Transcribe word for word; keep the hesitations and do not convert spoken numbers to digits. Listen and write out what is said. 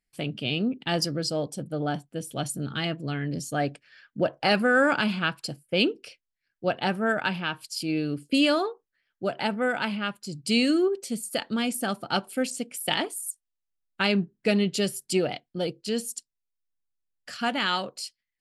thinking as a result of the le- this lesson I have learned is like, whatever I have to think, whatever I have to feel, whatever I have to do to set myself up for success, I'm going to just do it. Like, just cut out